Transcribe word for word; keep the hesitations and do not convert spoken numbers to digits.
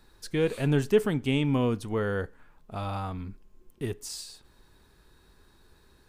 It's good. And there's different game modes where um, it's